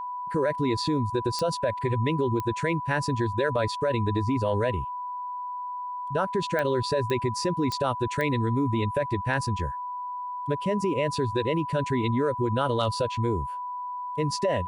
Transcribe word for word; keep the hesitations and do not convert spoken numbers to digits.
correctly assumes that the suspect could have mingled with the trained passengers, thereby spreading the disease already. Doctor Stradler says they could simply stop the train and remove the infected passenger. Mackenzie answers that any country in Europe would not allow such move. Instead,